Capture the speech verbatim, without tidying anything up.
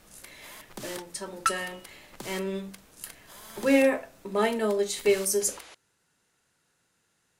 and tumble down. Um, where my knowledge fails is